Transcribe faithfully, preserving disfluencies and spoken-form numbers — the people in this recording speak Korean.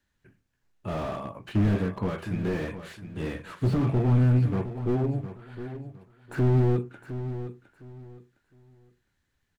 어, 빌려야 될 것 같은데, 예, 우선 그거는 그렇고, 그, 그,